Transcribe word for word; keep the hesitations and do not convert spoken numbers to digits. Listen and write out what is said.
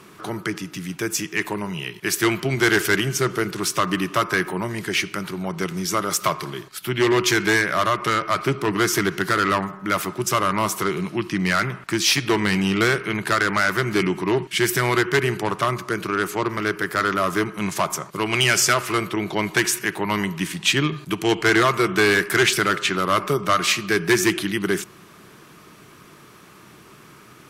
competitivității economiei. Este un punct de referință pentru stabilitatea economică și pentru modernizarea statului. Studiul O C D E arată atât progresele pe care le-a făcut țara noastră în ultimii ani, cât și domeniile în care mai avem de lucru și este un reper important pentru reformele pe care le avem în față. România se află într-un context economic dificil, după o perioadă de creștere accelerată, dar și de dezechilibre